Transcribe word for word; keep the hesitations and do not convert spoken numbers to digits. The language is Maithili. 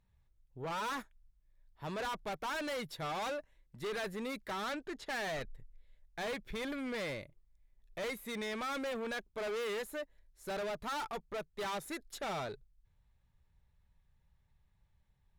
वाह! हमरा पता नहि छल जे रजनीकान्त छथि एहि फिल्ममे। एहि सिनेमामे हुनक प्रवेश सर्वथा अप्रत्याशित छल।